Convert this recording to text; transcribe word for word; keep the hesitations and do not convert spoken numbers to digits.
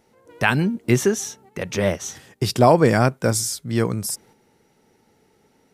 dann ist es der Jazz. Ich glaube ja, dass wir uns